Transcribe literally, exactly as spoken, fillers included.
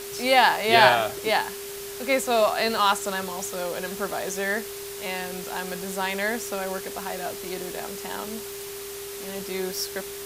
Yeah, yeah, yeah, yeah. Okay, so in Austin, I'm also an improviser, and I'm a designer, so I work at the Hideout Theater downtown, and I do script